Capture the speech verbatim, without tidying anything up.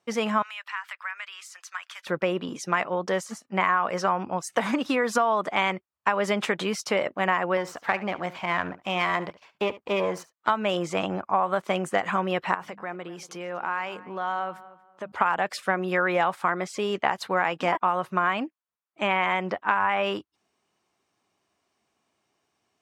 using homeopathic remedies since my kids were babies. My oldest now is almost thirty years old, and I was introduced to it when I was pregnant with him, and it is amazing, all the things that homeopathic remedies do. I love the products from Uriel Pharmacy. That's where I get all of mine. And I